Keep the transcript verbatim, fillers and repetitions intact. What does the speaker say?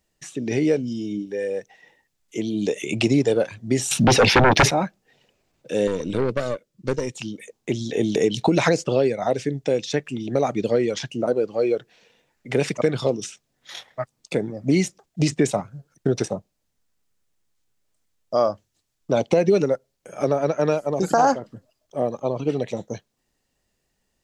اللي هي ال- ال- الجديده بقى، بيس بيس ألفين وتسعة، آه، اللي هو بقى بدات ال ال ال ال كل حاجه تتغير. عارف انت، شكل الملعب يتغير، شكل اللعيبه يتغير، جرافيك تاني خالص. كان بيس بيس تسعة ألفين وتسعة. اه لعبتها دي ولا لا؟ انا انا انا انا اعتقد انك تسعة. لعبتها. اه انا أنا اعتقد انك لعبتها.